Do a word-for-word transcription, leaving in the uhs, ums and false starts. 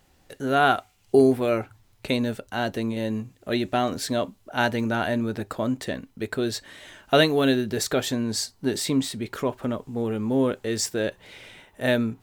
that over kind of adding in, are you balancing up adding that in with the content? Because I think one of the discussions that seems to be cropping up more and more is that um,